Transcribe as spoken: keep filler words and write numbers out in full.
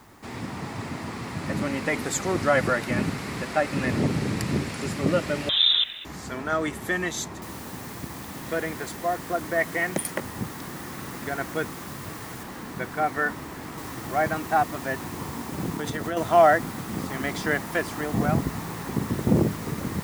That's when you take the screwdriver again to tighten it just a little bit more. So now we finished putting the spark plug back in. I'm gonna put the cover right on top of it. Push it real hard so you make sure it fits real well.